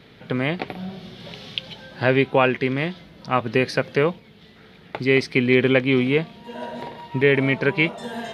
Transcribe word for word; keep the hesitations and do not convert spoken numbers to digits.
में heavy quality में आप देख सकते हो। ये इसकी लीड लगी हुई है डेढ़ मीटर की।